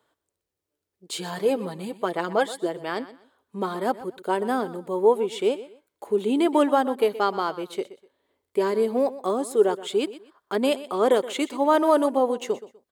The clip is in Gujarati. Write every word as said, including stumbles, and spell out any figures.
જ્યારે મને પરામર્શ દરમિયાન મારા ભૂતકાળના અનુભવો વિશે ખુલીને બોલવાનું કહેવામાં આવે છે ત્યારે હું અસુરક્ષિત અને અરક્ષિત હોવાનું અનુભવું છું.